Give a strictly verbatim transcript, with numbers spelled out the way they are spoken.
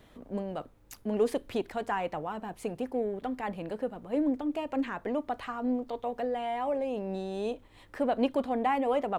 มึงแบบมึงรู้สึกผิดเข้าใจแต่ว่าแบบสิ่งที่กูต้องการเห็นก็คือแบบเฮ้ยมึงต้องแก้ปัญหาเป็นรูปธรรมโตๆกันแล้วอะไรอย่างนี้คือแบบนี่กูทนได้นะเว้ยแต่แบบ